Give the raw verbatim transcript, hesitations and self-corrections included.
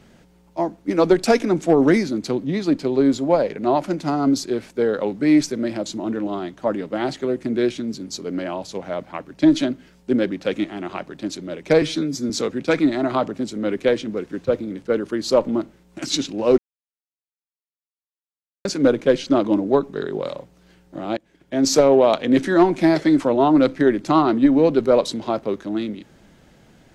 are, you know, they're taking them for a reason, to, usually to lose weight. And oftentimes, if they're obese, they may have some underlying cardiovascular conditions, and so they may also have hypertension. They may be taking antihypertensive medications. And so if you're taking an antihypertensive medication, but if you're taking a failure-free supplement, that's just loaded. Medication is not going to work very well, all right? And so, uh, and if you're on caffeine for a long enough period of time, you will develop some hypokalemia.